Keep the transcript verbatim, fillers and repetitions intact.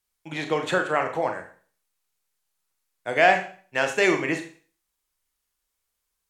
We can just go to church around the corner. Okay? Now stay with me. This